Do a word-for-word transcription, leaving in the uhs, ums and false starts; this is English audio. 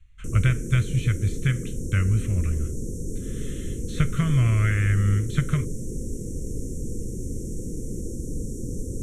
Og der, der synes jeg bestemt, der er udfordringer. Så kommer, øh, så kom